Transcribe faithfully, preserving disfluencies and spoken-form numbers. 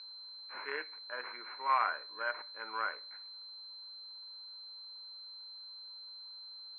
Sit as you fly, left and right.